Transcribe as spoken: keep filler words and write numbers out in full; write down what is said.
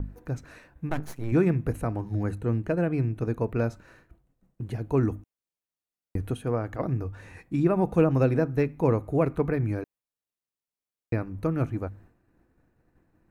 Maxi, y hoy empezamos nuestro encadenamiento de coplas ya con los... Esto se va acabando. Y vamos con la modalidad de coros. Cuarto premio de Antonio Rivas.